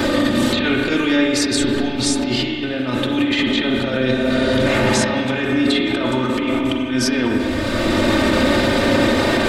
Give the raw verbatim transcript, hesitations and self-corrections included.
cel căruia îi se supun stihiile naturii și cel care s-a învrednicit a vorbi cu Dumnezeu.